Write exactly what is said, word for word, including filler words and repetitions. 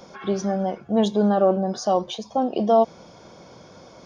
признаны международным сообществом и должны